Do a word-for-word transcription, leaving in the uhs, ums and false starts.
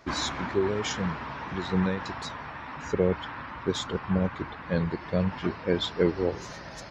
This speculation resonated throughout the stock market and the country as a whole.